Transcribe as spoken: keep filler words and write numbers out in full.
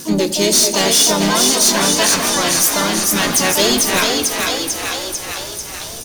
هندوکش در شمال شرق افغانستان منطقه‌ای فقیر